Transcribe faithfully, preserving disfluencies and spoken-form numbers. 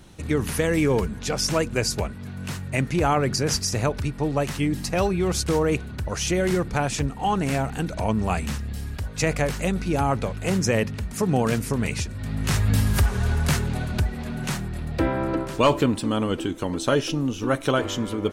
Your very own, just like this one. N P R exists to help people like you tell your story or share your passion on air and online. Check out n p r dot n z for more information. Welcome to Manawatu Conversations, recollections of the